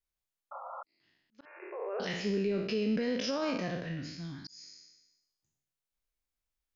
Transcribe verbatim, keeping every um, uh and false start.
Faint o wylio gêm bêl-droed ar y penwythnos?